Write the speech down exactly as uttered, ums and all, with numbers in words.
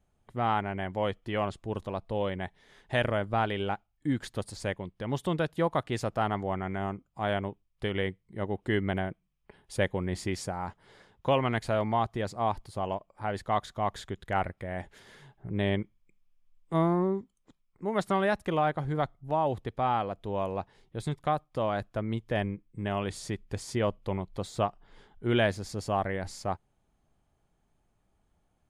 Väänänen voitti, Joonas Purtola toinen, herrojen välillä yksitoista sekuntia. Musta tuntuu, että joka kisa tänä vuonna ne on ajanut tyyliin joku kymmenen sekunnin sisään. Kolmanneksi on Matias Ahtosalo, hävisi kaksi kaksikymmentä kärkeä. Niin, uh, mun mielestä ne oli jätkillä aika hyvä vauhti päällä tuolla. Jos nyt katsoo, että miten ne olisi sitten sijoittunut tuossa yleisessä sarjassa,